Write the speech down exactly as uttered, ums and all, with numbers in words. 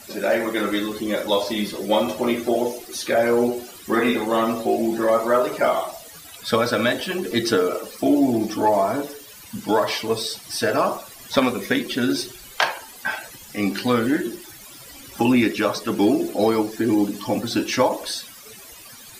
Today we're going to be looking at Lossie's one twenty-fourth scale ready-to-run four-wheel drive rally car. So as I mentioned, it's a four-wheel drive brushless setup. Some of the features include fully adjustable oil-filled composite shocks,